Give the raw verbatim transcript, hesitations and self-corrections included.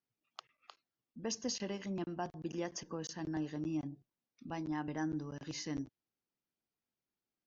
Beste zereginen bat bilatzeko esan nahi genien, baina beranduegi zen.